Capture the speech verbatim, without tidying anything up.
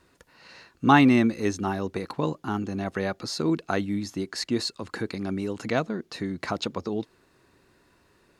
My name is Niall Bakewell, and in every episode I use the excuse of cooking a meal together to catch up with old